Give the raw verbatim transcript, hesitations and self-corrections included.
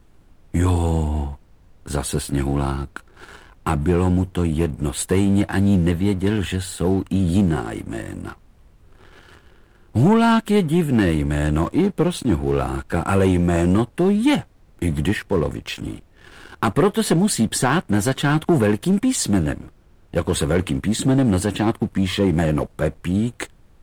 Jo, zase Sněhulák. A bylo mu to jedno, stejně ani nevěděl, že jsou i jiná jména. Hulák je divné jméno i pro Sněhuláka, ale jméno to je, i když poloviční. A proto se musí psát na začátku velkým písmenem. Jako se velkým písmenem na začátku píše jméno Pepík